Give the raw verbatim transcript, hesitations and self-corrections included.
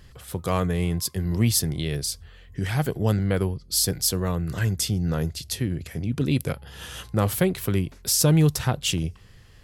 for Ghanaians in recent years who haven't won a medal since around nineteen ninety-two. Can you believe that? Now, thankfully, Samuel Tachi